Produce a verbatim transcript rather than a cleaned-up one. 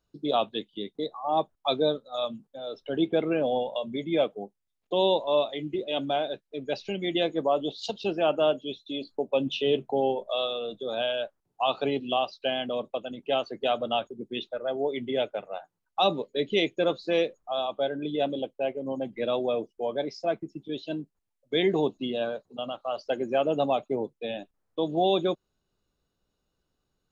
भी आप देखिए कि आप अगर स्टडी कर रहे हो मीडिया को, तो इंडिया वेस्टर्न मीडिया के बाद जो सबसे ज़्यादा जिस चीज़ को पंचेर को आ, जो है आखिरी लास्ट स्टैंड और पता नहीं क्या से क्या बना के जो पेश कर रहा है वो इंडिया कर रहा है। अब देखिए एक तरफ से अपेरेंटली ये हमें लगता है कि उन्होंने घेरा हुआ है उसको, अगर इस तरह की सिचुएशन बिल्ड होती है खुदा ना खास्ता के ज़्यादा धमाके होते हैं तो वो जो